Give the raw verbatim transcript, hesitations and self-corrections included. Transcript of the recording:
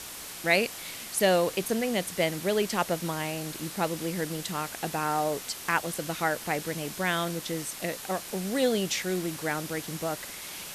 right? So it's something that's been really top of mind. You probably heard me talk about Atlas of the Heart by Brené Brown, which is a, a really, truly groundbreaking book.